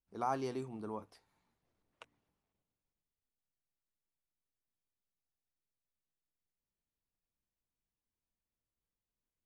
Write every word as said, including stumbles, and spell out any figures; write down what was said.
العالية ليهم دلوقتي.